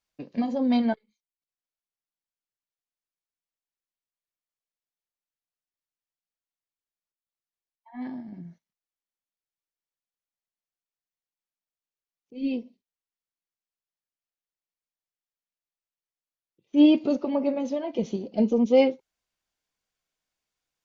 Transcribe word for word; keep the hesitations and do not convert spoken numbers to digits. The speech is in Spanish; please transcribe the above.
Más o menos. Ah, sí, sí, pues como que me suena que sí. Entonces,